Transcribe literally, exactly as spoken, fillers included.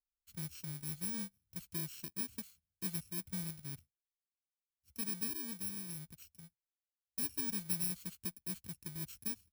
Старший магазин, пустующий офис и захлопнула дверь. В коридоре видала лампочки. Эхом раздавался стук острых каблучков